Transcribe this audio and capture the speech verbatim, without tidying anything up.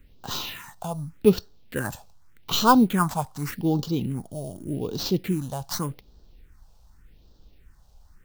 ja, bitter. Han kan faktiskt gå omkring och, och se till att så